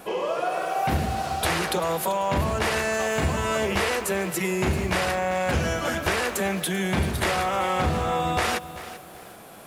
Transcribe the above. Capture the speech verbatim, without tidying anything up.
Tout en farlig, gitt en time, vet en tutgang.